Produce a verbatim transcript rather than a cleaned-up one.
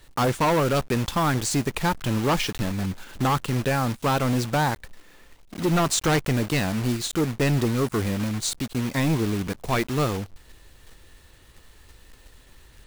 I followed up in time to see the captain rush at him and knock him down flat on his back. He did not strike him again. He stood bending over him and speaking angrily but quite low.